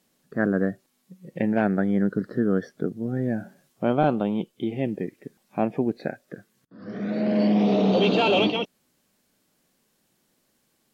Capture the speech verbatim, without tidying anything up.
kallade En vandring genom kulturhistoria och en vandring i hembygden. Han fortsatte. Och vi kallar det kanske